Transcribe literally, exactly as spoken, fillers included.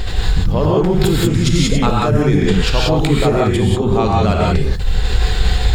ধর্মপুত্র যুধিষ্ঠির আজ্ঞা দিলেন সকলকে তাদের যোগ্য ভাগ দানে।